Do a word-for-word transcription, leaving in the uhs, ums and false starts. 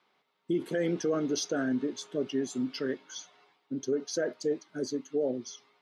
He came to understand its dodges and tricks, and to accept it as it was.